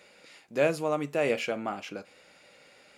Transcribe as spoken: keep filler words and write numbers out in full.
De ez valami teljesen más lett.